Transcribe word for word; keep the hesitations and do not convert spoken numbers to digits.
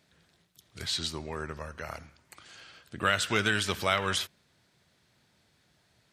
This is the word of our God. The grass withers, the flowers